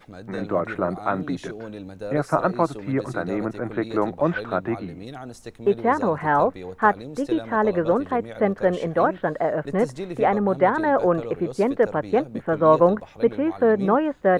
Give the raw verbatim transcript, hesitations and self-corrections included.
in Deutschland anbietet. Er verantwortet hier Unternehmensentwicklung und Strategie. Eterno Health hat digitale Gesundheitszentren in Deutschland eröffnet, die eine moderne und effiziente Patientenversorgung mit Hilfe neuester